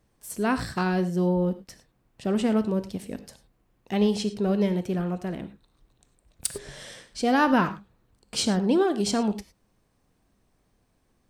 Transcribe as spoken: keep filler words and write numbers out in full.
ההצלחה הזאת? שלוש שאלות מאוד כיפיות. אני אישית מאוד נהניתי לענות עליהן. שאלה הבאה, כשאני מרגישה מות...